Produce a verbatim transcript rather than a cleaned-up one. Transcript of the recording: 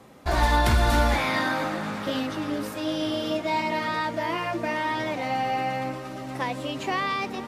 Can't you see that I burn brighter? 'Cause you tried to